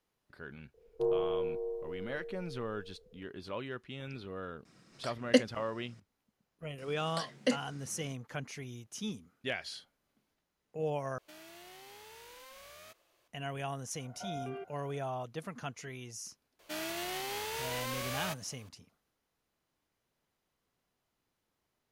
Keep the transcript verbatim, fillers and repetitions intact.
curtain. Um, are we Americans or just is it all Europeans or South Americans? How are we? Right. Are we all on the same country team? Yes. Or, and are we all on the same team, or are we all different countries and maybe not on the same team?